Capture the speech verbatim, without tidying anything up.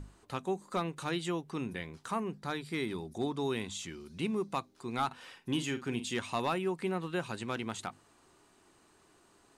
多国間海上訓練環太平洋合同演習リムパックがにじゅうくにちハワイ沖などで始まりました。